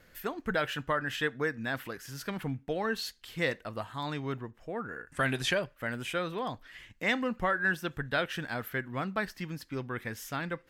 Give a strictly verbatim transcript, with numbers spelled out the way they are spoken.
Film production partnership with Netflix. This is coming from Boris Kitt of The Hollywood Reporter. Friend of the show. Friend of the show as well. Amblin Partners, the production outfit run by Steven Spielberg, has signed a